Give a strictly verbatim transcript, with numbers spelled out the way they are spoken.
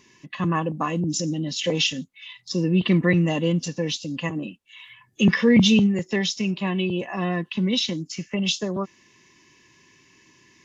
come out of Biden's administration so that we can bring that into Thurston County. Encouraging the Thurston County uh, Commission to finish their work